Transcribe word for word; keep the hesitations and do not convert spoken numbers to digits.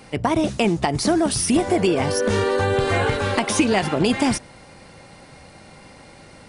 Prepare en tan solo siete días. Axilas bonitas.